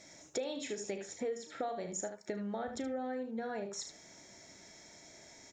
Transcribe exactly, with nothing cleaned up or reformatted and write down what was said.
dangerously exposed province of the Madurai Nayaks.